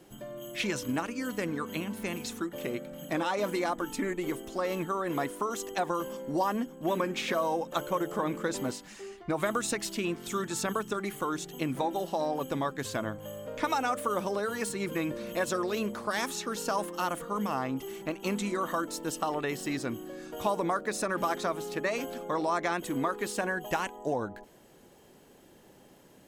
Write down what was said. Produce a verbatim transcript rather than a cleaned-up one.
She is nuttier than your Aunt Fanny's fruitcake, and I have the opportunity of playing her in my first ever one-woman show, A Kodachrome Christmas, November sixteenth through December thirty-first in Vogel Hall at the Marcus Center. Come on out for a hilarious evening as Arlene crafts herself out of her mind and into your hearts this holiday season. Call the Marcus Center box office today or log on to marcus center dot org.